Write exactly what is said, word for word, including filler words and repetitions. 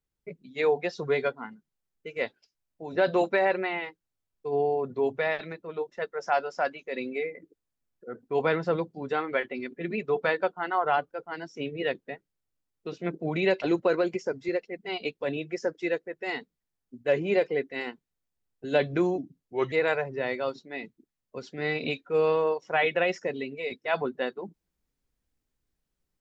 ये हो गया सुबह का खाना। ठीक है, पूजा दोपहर में है, तो दोपहर में तो लोग शायद प्रसाद वसाद ही करेंगे। दोपहर में सब लोग पूजा में बैठेंगे, फिर भी दोपहर का खाना और रात का खाना सेम ही रखते हैं। तो उसमें पूड़ी रख, आलू परवल की सब्जी रख लेते हैं, एक पनीर की सब्जी रख लेते हैं, दही रख लेते हैं, लड्डू वगैरह रह जाएगा उसमें। उसमें एक फ्राइड राइस कर लेंगे, क्या बोलता है तू?